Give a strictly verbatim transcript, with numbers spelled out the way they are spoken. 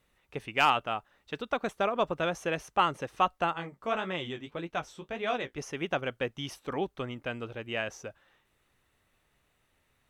Che figata! Cioè tutta questa roba poteva essere espansa e fatta ancora meglio, di qualità superiore, e P S Vita avrebbe distrutto Nintendo tre D S.